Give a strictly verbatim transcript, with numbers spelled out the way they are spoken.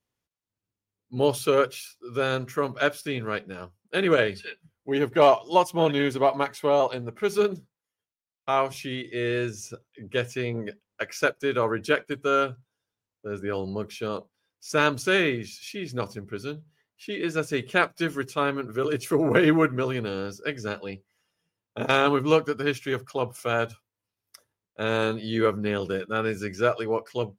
more search than Trump Epstein right now. Anyway, we have got lots more news about Maxwell in the prison, how she is getting accepted or rejected there. There's the old mugshot. Sam says she's not in prison. She is at a captive retirement village for wayward millionaires. Exactly. And we've looked at the history of Club Fed, and you have nailed it. That is exactly what Club